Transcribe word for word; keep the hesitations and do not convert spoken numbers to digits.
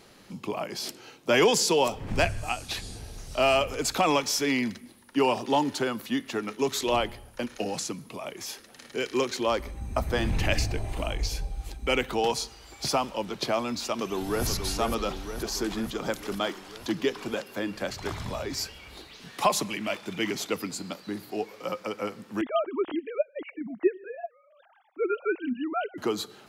place. They all saw that much. Uh, it's kind of like seeing your long-term future, and it looks like an awesome place. It looks like a fantastic place. But of course, some of the challenge, some of the risks, some of the decisions you'll have to make to get to that fantastic place possibly make the biggest difference in before, uh, uh, regarding whether you ever actually will get there. The decisions you make, because